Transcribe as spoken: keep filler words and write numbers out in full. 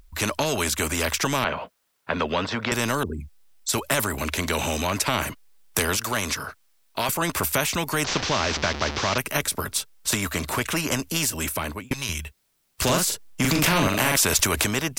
can always go the extra mile, and the ones who get in early so everyone can go home on time. There's Grainger, offering professional-grade supplies backed by product experts so you can quickly and easily find what you need. Plus, you can count on access to a committed